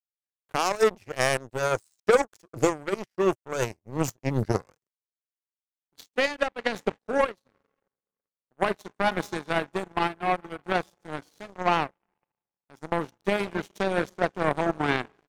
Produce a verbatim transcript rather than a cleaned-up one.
college and uh, stoked the racial flames in joy. Stand up against the poison of white supremacists. I did my inaugural address to single out as the most dangerous terrorist threat to our homeland.